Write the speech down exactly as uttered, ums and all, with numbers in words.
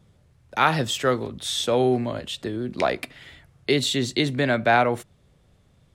I have struggled so much, dude. Like, it's just, it's been a battle.